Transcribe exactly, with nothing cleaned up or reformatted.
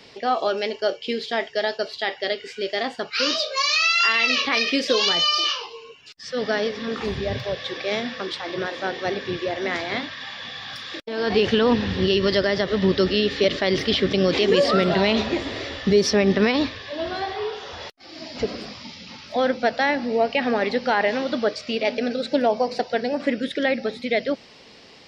का, और मैंने कब क्यों स्टार्ट करा, कब स्टार्ट करा, किस लिए करा, सब कुछ। And thank you so much. So guys हम पी वी आर पहुँच चुके हैं, हम शालीमार बाग वाले पी वी आर में आए हैं। जगह देख लो, यही वो जगह है जहाँ पे भूतों की फेयर फाइल्स की शूटिंग होती है, बेसमेंट में बेसमेंट में और पता है हुआ कि हमारी जो कार है ना वो तो बचती रहती है, मतलब उसको लॉक वॉक सब कर देंगे फिर भी उसकी लाइट बचती रहती है।